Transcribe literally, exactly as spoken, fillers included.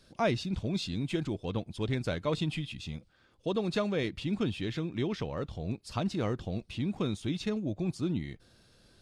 爱心同行捐助活动昨天在高新区举行，活动将为贫困学生、留守儿童、残疾儿童、贫困随迁务工子女、